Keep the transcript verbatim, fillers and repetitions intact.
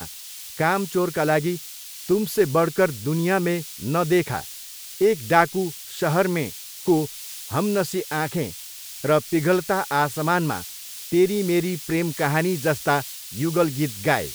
कामचोरका लागि तुमसे बढकर दुनिया में न देखा, एक डाकु शहर में को हमनसी आँखें र पिघलता आसमानमा तेरी मेरी प्रेम कहानी जस्ता युगल गीत गाए।